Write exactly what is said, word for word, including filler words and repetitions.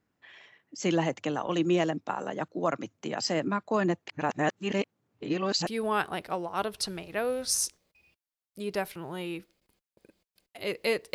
sillä hetkellä oli mielen päällä ja kuormitti. Ja se, mä koen, että if you want like a lot of tomatoes, you definitely it, it